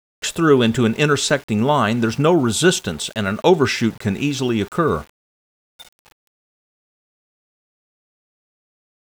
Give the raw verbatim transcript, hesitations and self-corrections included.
through into an intersecting line, there's no resistance and an overshoot can easily occur.